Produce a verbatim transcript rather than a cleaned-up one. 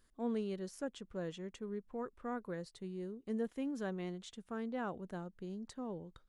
Only it is such a pleasure to report progress to you in the things I manage to find out without being told.